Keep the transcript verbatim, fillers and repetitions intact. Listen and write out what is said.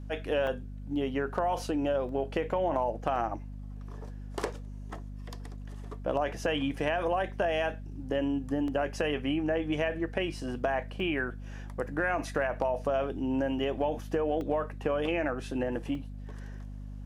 like uh, your crossing uh, will kick on all the time. But like I say, if you have it like that, then then like I say, if even if you have your pieces back here with the ground strap off of it, and then it won't still won't work until it enters. And then if you